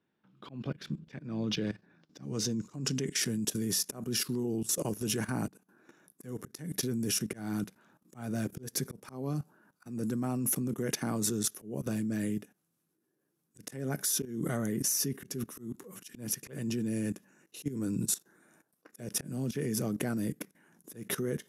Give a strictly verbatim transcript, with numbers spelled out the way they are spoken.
complex technology that was in contradiction to the established rules of the jihad. They were protected in this regard by their political power and the demand from the great houses for what they made. The Tleilax Su are a secretive group of genetically engineered humans. Their technology is organic. They create